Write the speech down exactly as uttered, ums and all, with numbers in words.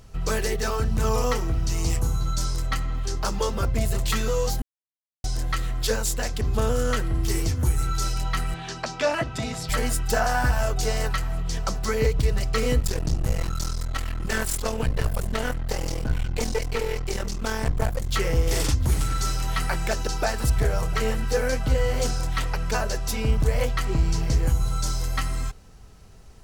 but they don't know me. I'm on my P's and Q's, just stacking money. I got these streets talking, I'm breaking the internet, not slowing down for nothing. In the air in my private jet, I got the baddest girl in the game. I call her Team Ray here.